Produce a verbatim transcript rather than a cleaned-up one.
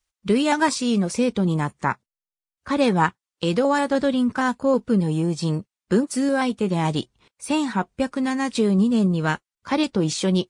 ルイ・アガシーの生徒になった。彼は、エドワード・ドリンカー・コープの友人、文通相手であり、せんはっぴゃくななじゅうにねんには彼と一緒に